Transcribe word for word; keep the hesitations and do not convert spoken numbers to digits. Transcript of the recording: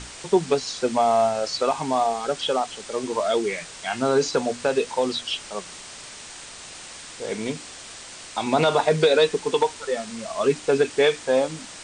كتب بس ما الصراحة ما اعرفش العب شطرنج قوي يعني يعني انا لسه مبتدئ خالص في الشطرنج. فاهمني؟ اما انا بحب قراية الكتب اكتر يعني قريت كذا كتاب فاهم.